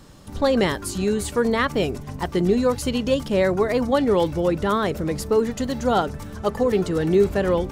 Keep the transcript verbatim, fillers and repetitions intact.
Playmats used for napping at the New York City daycare where a one-year-old boy died from exposure to the drug, according to a new federal